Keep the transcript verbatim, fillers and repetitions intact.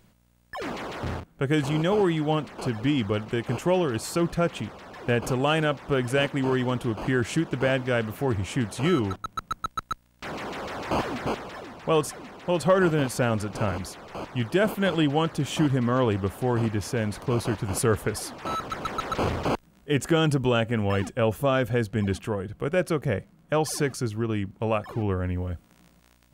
Because you know where you want to be, but the controller is so touchy that to line up exactly where you want to appear, shoot the bad guy before he shoots you... Well, it's, well, it's harder than it sounds at times. You definitely want to shoot him early before he descends closer to the surface. It's gone to black and white. L five has been destroyed, but that's okay. L six is really a lot cooler anyway.